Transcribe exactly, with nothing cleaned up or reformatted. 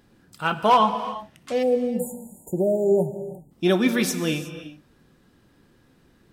I'm Paul. And today, you know, we've recently